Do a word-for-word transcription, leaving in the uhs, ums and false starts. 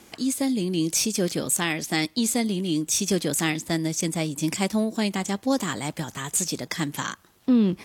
一三零零七九九三二三一三零零七九九三二三呢，现在已经开通，欢迎大家拨打来表达自己的看法。嗯，